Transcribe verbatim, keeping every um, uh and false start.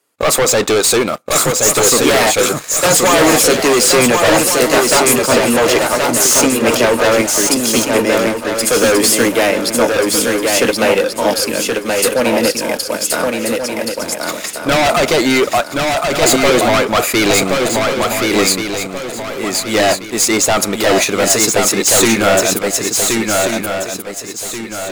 That's why I say do it sooner. That's why I say do it sooner. Yeah, that's why I would say do it sooner, but I'd say that's the kind of logic I can see Mikel going through to keep him in for those three games, not those three games. Should have made it Arsenal, should have made it twenty minutes against West Ham. twenty minutes against West Ham. No, I, I get you. I, no, I, I guess suppose my, my feeling, my, my feeling is, yeah, it's, it's down to Mikel. We should have anticipated it sooner, anticipated it sooner, anticipated it sooner.